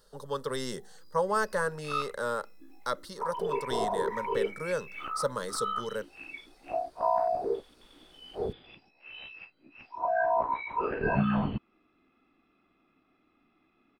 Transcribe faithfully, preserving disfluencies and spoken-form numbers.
องคมนตรีเพราะว่าการมีอภิรัฐมนตรีเนี่ยมันเป็นเรื่องสมัยสมบูรณ์